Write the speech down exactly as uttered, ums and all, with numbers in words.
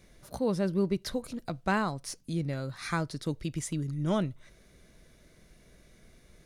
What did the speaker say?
Of course, as we'll be talking about, you know, how to talk P P C with none